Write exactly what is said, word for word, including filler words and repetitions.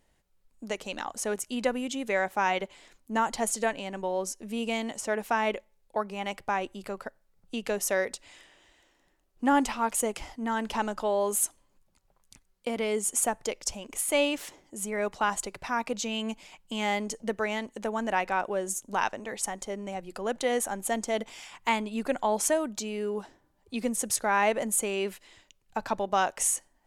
that came out. So it's E W G verified, not tested on animals, vegan, certified organic by Eco EcoCert, non-toxic, non-chemicals. It is septic tank safe, zero plastic packaging, and the brand, the one that I got was lavender scented, and they have eucalyptus, unscented, and you can also do, you can subscribe and save a couple bucks